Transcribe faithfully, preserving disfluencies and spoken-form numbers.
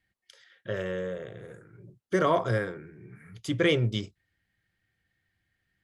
Ehm, però, ehm, ti prendi